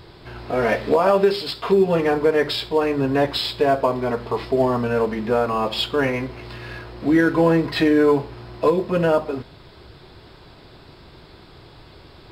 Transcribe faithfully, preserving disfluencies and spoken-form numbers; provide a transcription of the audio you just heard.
Alright, while this is cooling, I'm going to explain the next step I'm going to perform, and it'll be done off screen. We are going to open up